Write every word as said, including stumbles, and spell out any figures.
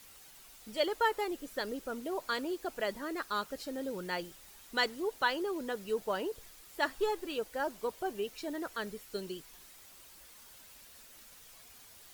జలపాతానికి సమీపంలో అనేక ప్రధాన ఆకర్షణలు ఉన్నాయి మరియు పైన ఉన్న వ్యూ పాయింట్ సహ్యాద్రి యొక్క గొప్ప వీక్షణను అందిస్తుంది.